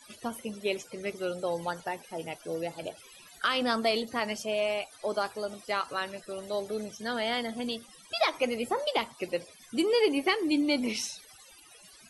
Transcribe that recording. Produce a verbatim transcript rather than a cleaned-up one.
multitasking'i geliştirmek zorunda olmaktan kaynaklı oluyor. Hani aynı anda elli tane şeye odaklanıp cevap vermek zorunda olduğun için, ama yani hani bir dakika dediysem bir dakikadır. Dinle dediysem dinledir.